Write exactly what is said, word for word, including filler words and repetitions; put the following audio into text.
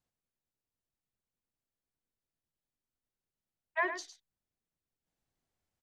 Gerçi